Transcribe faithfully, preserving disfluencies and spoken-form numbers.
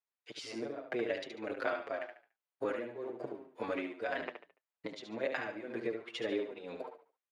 Ekizimbe Mapeera kiri omuri Kampala orurembo orukuru omuri Uganda nikimwe aha byombeko ebirikukirayo oburingwa.